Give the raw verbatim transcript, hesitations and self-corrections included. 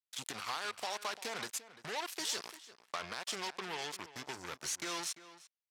You can hire qualified candidates more efficiently by matching open roles with people who have the skills,